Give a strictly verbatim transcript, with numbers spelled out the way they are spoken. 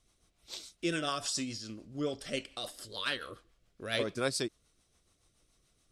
in an off season will take a flyer, right? All right, did I say